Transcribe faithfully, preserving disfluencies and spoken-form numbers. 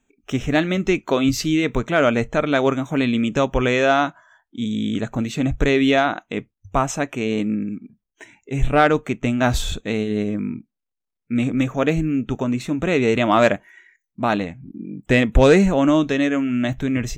que generalmente coincide, pues claro, al estar la Work and Holiday limitado por la edad y las condiciones previas, eh, pasa que en, es raro que tengas eh, me, mejores en tu condición previa. Diríamos, a ver, vale, te, podés o no tener una estudio